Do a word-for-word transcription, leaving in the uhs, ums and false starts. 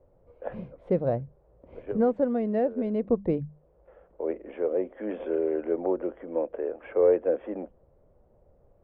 C'est vrai. Je... Non seulement une œuvre, mais une épopée. Oui, je récuse euh, le mot documentaire. Shoah est un film